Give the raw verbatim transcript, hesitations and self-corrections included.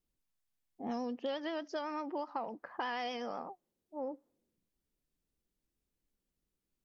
哎，我觉得这个真的不好开了。我